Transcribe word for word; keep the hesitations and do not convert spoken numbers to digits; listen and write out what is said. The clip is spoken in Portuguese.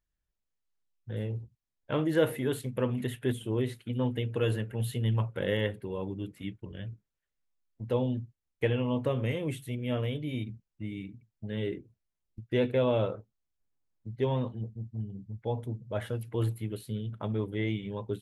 né? É um desafio assim para muitas pessoas que não tem, por exemplo, um cinema perto ou algo do tipo, né? Então, querendo ou não também, o streaming além de, de, né, de ter aquela de ter uma- um, um- um ponto bastante positivo assim, a meu ver, e uma coisa